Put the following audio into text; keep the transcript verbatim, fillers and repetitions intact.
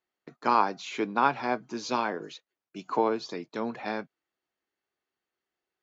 Gods should not have desires because they don't have